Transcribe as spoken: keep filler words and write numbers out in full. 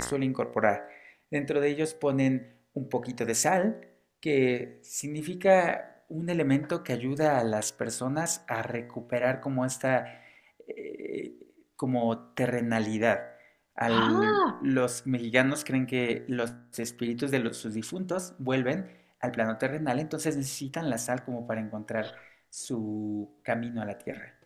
suele incorporar. Dentro de ellos ponen un poquito de sal, que significa un elemento que ayuda a las personas a recuperar como esta eh, como terrenalidad. Al, ah. Los mexicanos creen que los espíritus de los, sus difuntos vuelven al plano terrenal, entonces necesitan la sal como para encontrar su camino a la tierra.